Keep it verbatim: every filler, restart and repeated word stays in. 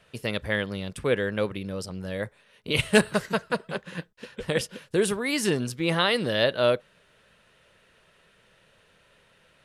anything apparently on Twitter. Nobody knows I'm there. Yeah, there's there's reasons behind that. Uh,